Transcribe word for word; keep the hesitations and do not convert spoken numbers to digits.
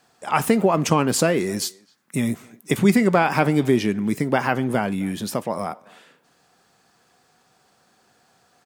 I think what I'm trying to say is, you know, if we think about having a vision, we think about having values and stuff like that,